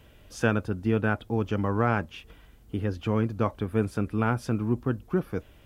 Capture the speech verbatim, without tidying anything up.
Senator Deodat Ojah Maraj. He has joined Doctor Vincent Lass and Rupert Griffith